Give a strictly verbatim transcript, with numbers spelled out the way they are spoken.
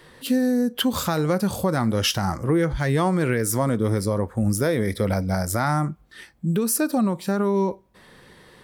که تو خلوت خودم داشتم روی پیام رضوان دو هزار و پانزده بیت الاعظم دو سه تا نکته رو